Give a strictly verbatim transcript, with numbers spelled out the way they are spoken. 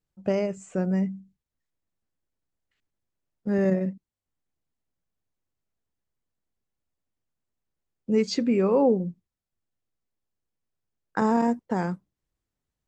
peça, né? É. Na H B O? Ah, tá.